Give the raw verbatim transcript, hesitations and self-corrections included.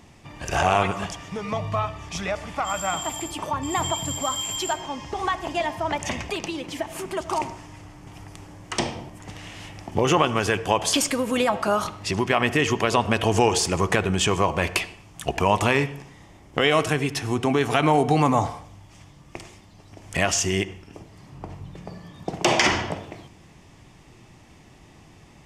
Madame... Ne me mens pas, je l'ai appris par hasard. Parce que tu crois n'importe quoi. Tu vas prendre ton matériel informatique débile et tu vas foutre le camp. Bonjour, mademoiselle Probst. Qu'est-ce que vous voulez encore? Si vous permettez, je vous présente Maître Vos, l'avocat de Monsieur Overbeck. On peut entrer? Oui, entrez vite. Vous tombez vraiment au bon moment. Merci.